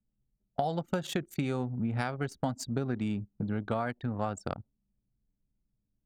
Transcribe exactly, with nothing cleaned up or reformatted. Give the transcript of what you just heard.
All of us should feel we have a responsibility with regard to Gaza.